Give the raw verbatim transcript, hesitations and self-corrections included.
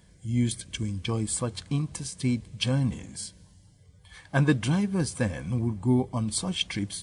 used to enjoy such interstate journeys. And the drivers then would go on such trips